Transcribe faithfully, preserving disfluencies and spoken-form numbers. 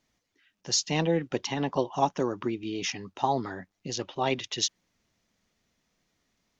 The standard botanical author abbreviation Palmer is applied to